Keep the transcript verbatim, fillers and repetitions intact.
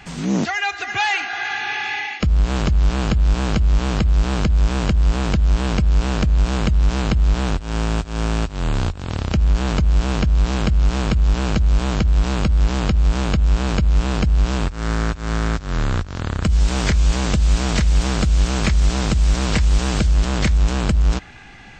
Turn up the bass!